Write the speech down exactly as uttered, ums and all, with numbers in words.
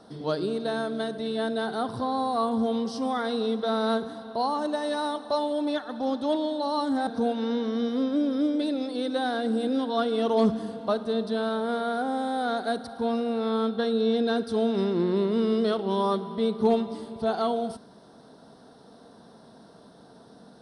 وإلى مدين أخاهم شعيبا قال يا قوم اعبدوا الله لكم من إله غيره قد جاءتكم بينة من ربكم فأوفوا